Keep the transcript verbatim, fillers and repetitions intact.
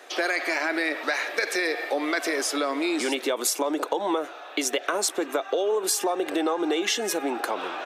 Unity of Islamic Ummah is the aspect that all of Islamic denominations have in common.